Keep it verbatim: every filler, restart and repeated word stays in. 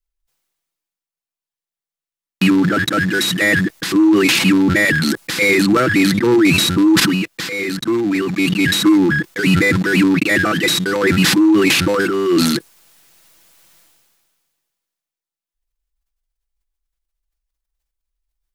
You don't understand, foolish humans, as one is going smoothly, as two will begin soon. Remember, you cannot destroy the foolish mortals.